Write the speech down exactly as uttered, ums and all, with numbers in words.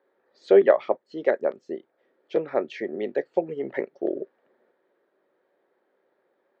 須由合資格人士進行全面的風險評估